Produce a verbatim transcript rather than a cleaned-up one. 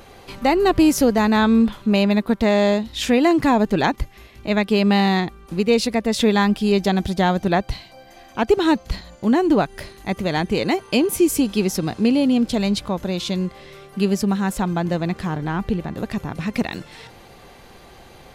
දැන් අපි සූදානම් මේ වෙනකොට ශ්‍රී ලංකාව තුලත් ඒ වගේම විදේශගත ශ්‍රී ලාංකීය ජන ප්‍රජාව තුලත් අතිමහත් උනන්දුවක් ඇති වෙලා තියෙන එම් සී සී ගිවිසුම මිලේනියම් චැලෙන්ජ් කෝපරේෂන් ගිවිසුම හා සම්බන්ධ වන කාරණා පිළිබඳව කතා බහ කරන්න.